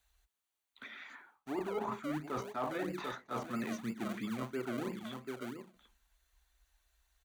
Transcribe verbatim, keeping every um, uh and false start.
Wodurch fühlt das Tablet, dass man es mit dem Finger berührt?